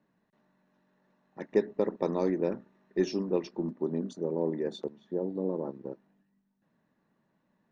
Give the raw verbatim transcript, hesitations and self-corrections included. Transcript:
Aquest terpenoide és un dels components de l'oli essencial de lavanda.